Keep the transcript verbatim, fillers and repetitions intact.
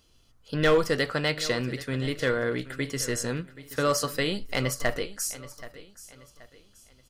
He noted a connection between literary criticism, philosophy, and aesthetics.